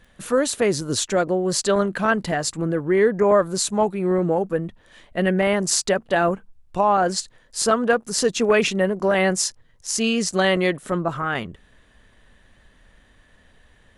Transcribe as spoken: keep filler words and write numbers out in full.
The first phase of the struggle was still in contest when the rear door of the smoking room opened and a man stepped out, paused, summed up the situation in a glance, seized Lanyard from behind.